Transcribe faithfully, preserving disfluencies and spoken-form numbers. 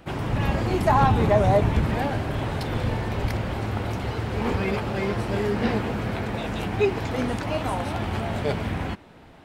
He's a happy go ahead. Yeah. Clean the pin off.